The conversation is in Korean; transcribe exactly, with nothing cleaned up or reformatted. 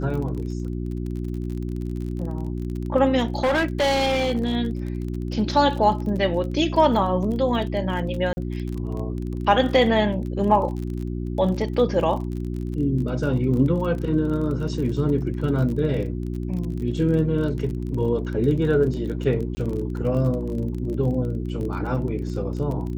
사용하고 있어. 어. 그러면 걸을 때는 괜찮을 것 같은데 뭐 뛰거나 운동할 때나 아니면 어, 다른 때는 음악 언제 또 들어? 음, 맞아. 이 운동할 때는 사실 유선이 불편한데 음. 요즘에는 이렇게 뭐 달리기라든지 이렇게 좀 그런 운동은 좀 안 하고 있어서